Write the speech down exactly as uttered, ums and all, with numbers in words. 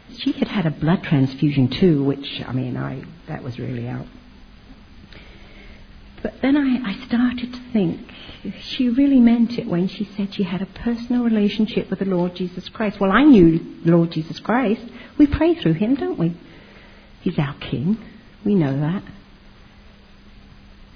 She had had a blood transfusion too, which, I mean, I that was really out. But then I, I started to think, she really meant it when she said she had a personal relationship with the Lord Jesus Christ. Well, I knew the Lord Jesus Christ. We pray through him, don't we? He's our King. We know that.